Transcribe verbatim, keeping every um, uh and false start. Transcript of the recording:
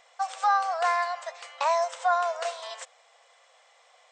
for lamb, L for leaf.